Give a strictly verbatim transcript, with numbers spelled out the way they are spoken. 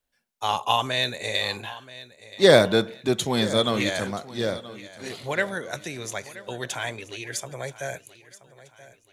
Uh, Amen and Yeah, the the twins. I know what you're yeah, talking about. Yeah. whatever. I think it was like overtime elite or something like that.